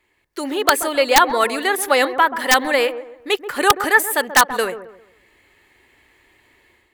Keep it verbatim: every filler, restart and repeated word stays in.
तुम्ही बसवलेल्या मॉड्यूलर स्वयंपाकघरामुळे मी खरोखरच संतापलोय.